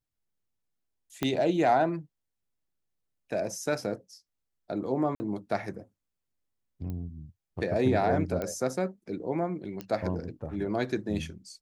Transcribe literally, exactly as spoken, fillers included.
في أي عام تأسست الأمم المتحدة؟ مم. في فكرتني أي عام بأيام زمان. تأسست الأمم المتحدة، اه متحدة. اليونايتد مم. نيشنز؟